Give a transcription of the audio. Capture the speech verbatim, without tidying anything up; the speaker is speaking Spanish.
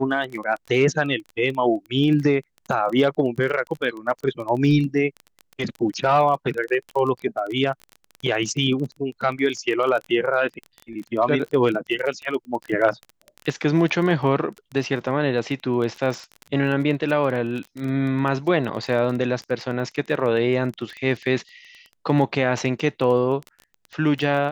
una señora tesa en el tema, humilde, sabía como un berraco, pero una persona humilde, que escuchaba a pesar de todo lo que sabía, y ahí sí un, un cambio del cielo a la tierra definitivamente, pero, o de la tierra al cielo, como quieras. Es que es mucho mejor, de cierta manera, si tú estás en un ambiente laboral más bueno, o sea, donde las personas que te rodean, tus jefes, como que hacen que todo fluya